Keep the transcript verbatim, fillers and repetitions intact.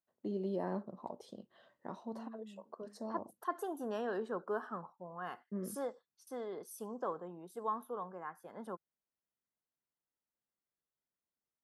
莉莉安很好听，然后他有一首歌叫、嗯、他他近几年有一首歌很红哎、嗯，是是行走的鱼，是汪苏泷给他写那首